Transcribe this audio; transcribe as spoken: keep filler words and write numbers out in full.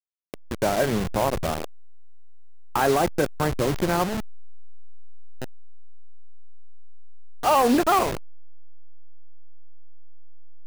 I haven't even thought about it. I like the Frank Ocean album. Oh no!